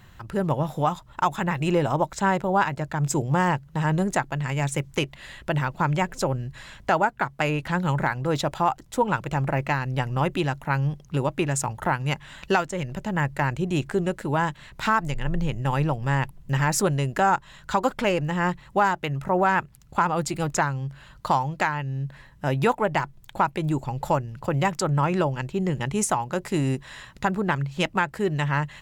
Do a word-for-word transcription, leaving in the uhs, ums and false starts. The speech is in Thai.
เพื่อนบอกว่าโหเอาขนาดนี้เลยเหรอบอกใช่เพราะว่าอาชญากรรมสูงมากนะคะเนื่องจากปัญหายาเสพติดปัญหาความยากจนแต่ว่ากลับไปครั้งหลังๆโดยเฉพาะช่วงหลังไปทำรายการอย่างน้อยปีละครั้งหรือว่าปีละสองครั้งเนี่ยเราจะเห็นพัฒนาการที่ดีขึ้นก็คือว่าภาพอย่างนั้นมันเห็นน้อยลงมากนะคะส่วนหนึ่งก็เขาก็เคลมนะคะว่าเป็นเพราะว่าความเอาจริงเอาจังของการยกระดับความเป็นอยู่ของคนคนยากจนน้อยลงอันที่หนึ่งอันที่สองก็คือท่านผู้นำเฮียบมากขึ้นนะคะ